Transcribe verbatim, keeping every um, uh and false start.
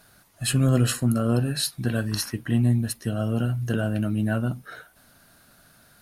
Es uno de los fundadores de la disciplina investigadora de la denominada